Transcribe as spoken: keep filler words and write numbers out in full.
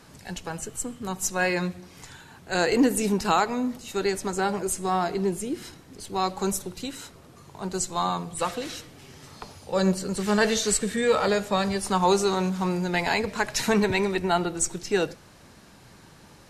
Entspannt sitzen nach zwei äh, intensiven Tagen. Ich würde jetzt mal sagen, es war intensiv, es war konstruktiv und es war sachlich. Und insofern hatte ich das Gefühl, alle fahren jetzt nach Hause und haben eine Menge eingepackt und eine Menge miteinander diskutiert.